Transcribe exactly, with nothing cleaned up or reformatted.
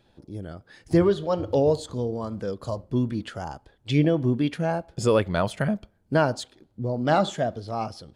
You know, there was one old school one though called Booby Trap. Do you know Booby Trap? Is it like Mousetrap? No, it's well, Mousetrap is awesome.